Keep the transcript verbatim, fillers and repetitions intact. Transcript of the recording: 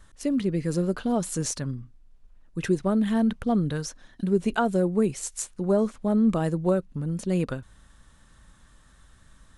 simply because of the class system, which with one hand plunders and with the other wastes the wealth won by the workman's labour.